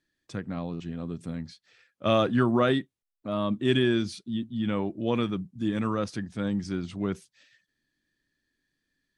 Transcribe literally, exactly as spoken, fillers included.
technology and other things. Uh, you're right. Um, it is, you, you know, one of the, the interesting things is with